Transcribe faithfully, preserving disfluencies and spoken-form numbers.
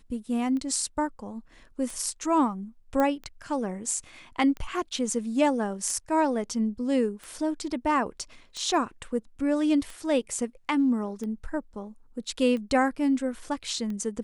began to sparkle with strong, bright colors, and patches of yellow, scarlet, and blue floated about, shot with brilliant flakes of emerald and purple, which gave darkened reflections of the